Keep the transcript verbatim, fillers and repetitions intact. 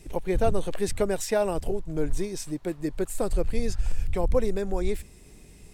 Les propriétaires d'entreprises commerciales, entre autres, me le disent, c'est des, des petites entreprises qui n'ont pas les mêmes moyens